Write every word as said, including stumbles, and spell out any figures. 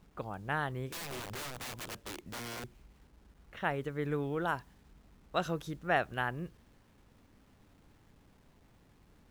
ก่อนหน้านี้ปกติดีใครจะไปรู้ล่ะว่าเขาคิดแบบนั้น